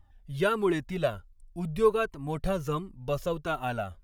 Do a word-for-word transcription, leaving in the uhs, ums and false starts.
यामुळे तिला उद्योगात मोठा जम बसवता आला.